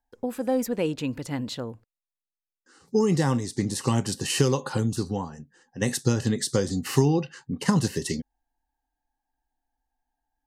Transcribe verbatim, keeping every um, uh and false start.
or for those with ageing potential. Maureen Downey has been described as the Sherlock Holmes of wine, an expert in exposing fraud and counterfeiting.